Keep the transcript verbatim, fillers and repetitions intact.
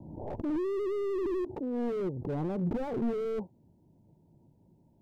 He's gonna get you.